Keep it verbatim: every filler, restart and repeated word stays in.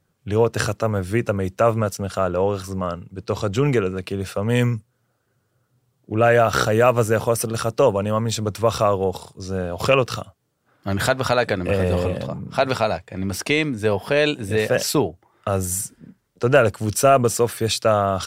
לראות איך אתה מביא את המיטב מעצמך לאורך זמן, בתוך הג'ונגל הזה, כי לפעמים אולי החייב הזה יכול לעשות לך טוב, אני מאמין שבטווח הארוך זה אוכל אותך. אני חד וחלק, אני אומר, זה אוכל אותך. חד וחלק, אני מסכים, זה אוכל, זה אסור. אז, אתה יודע, לקבוצה בסוף יש את